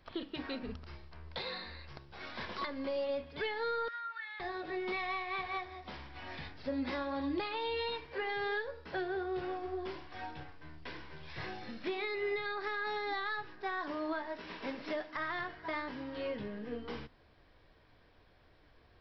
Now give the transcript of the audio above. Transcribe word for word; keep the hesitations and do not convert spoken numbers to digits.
I made it through a wilderness. Somehow I made it through. Didn't know how lost I was until I found you.